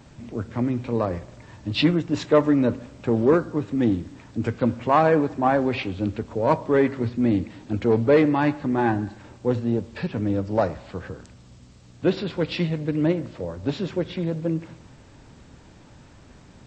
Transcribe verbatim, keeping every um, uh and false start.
were coming to life. And she was discovering that to work with me and to comply with my wishes and to cooperate with me and to obey my commands was the epitome of life for her. This is what she had been made for. This is what she had been